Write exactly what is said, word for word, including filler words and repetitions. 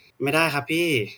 ไม่ได้ครับพี่